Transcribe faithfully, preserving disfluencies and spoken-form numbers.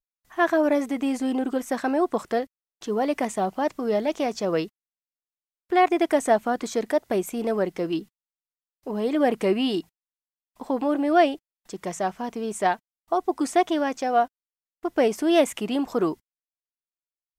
هغه ورځ د دې زوی نورګل څخه مې وپوښتل چې ولې کثافات په ویاله کې اچوئ. پلار دې د کثافاتو شرکت پیسې نه ورکوي. ویل ورکوي، خو مور مې وایي چې کثافات ویسه او په کوڅه کې واچوه، په پیسو یې اسکریم خورو.